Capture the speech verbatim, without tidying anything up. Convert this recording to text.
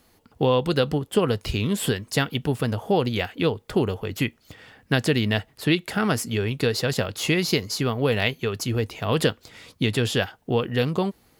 我不得不做了停损，将一部分的获利啊又吐了回去。那这里呢 Three Commas 有一个小小缺陷，希望未来有机会调整，也就是啊我人工